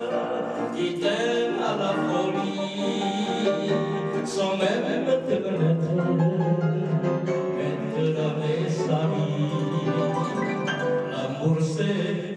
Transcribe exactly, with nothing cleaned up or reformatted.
qui t'aime à la folie, sans même te connaître, et te donner sa vie. L'amour c'est